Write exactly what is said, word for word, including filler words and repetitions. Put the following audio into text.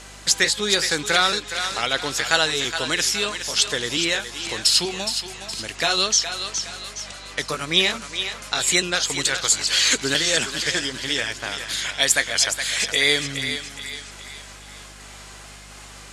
Este estudio es central para la concejala de Comercio, Hostelería, Consumo, Mercados, Economía, Hacienda, son muchas cosas. Doña Lidia López, bienvenida a esta, a esta casa. Eh,